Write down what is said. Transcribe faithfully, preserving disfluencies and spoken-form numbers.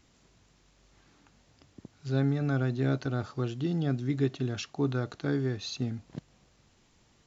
замена радиатора охлаждения двигателя шкода октавия семь